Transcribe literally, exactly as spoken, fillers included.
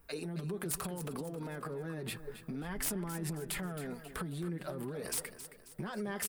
you know, the book is called The Global Macro Edge, Maximizing Return Per Unit of Risk. Not max